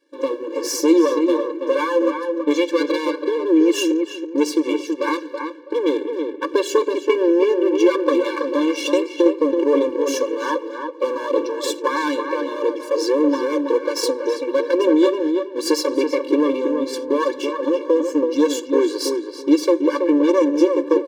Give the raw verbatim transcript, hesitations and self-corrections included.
anseio, algum trauma, e a gente vai tratar tudo isso nesse vídeo, tá? Primeiro, a pessoa que tem medo de apanhar, então a gente tem que ter um controle emocional, então na hora de um sparring, então na hora de fazer uma trocação dentro da academia, você saber que aquilo ali é um esporte, não confundir as coisas. Isso é a primeira dica que eu